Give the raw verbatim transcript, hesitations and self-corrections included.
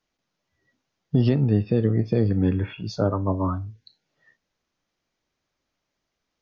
Gan di talwit a gma Lfis Remḍan.